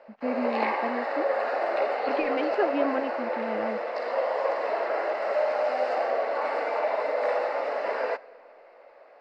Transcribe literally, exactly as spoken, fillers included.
Sería tan así. Porque México es bien bonito en general.